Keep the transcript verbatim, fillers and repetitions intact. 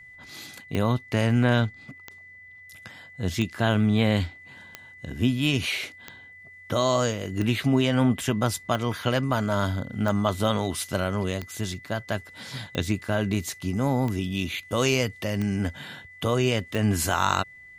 Jo, ten říkal mě, vidíš, to, když mu jenom třeba spadl chleba na namazanou stranu, jak se říká, tak říkal vždycky, no vidíš, to je ten, to je ten základ.